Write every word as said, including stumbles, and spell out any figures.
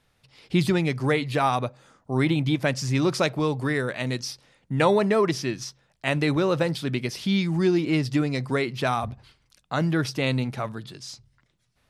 He's doing a great job reading defenses. He looks like Will Grier, and it's no one notices, and they will eventually because he really is doing a great job understanding coverages.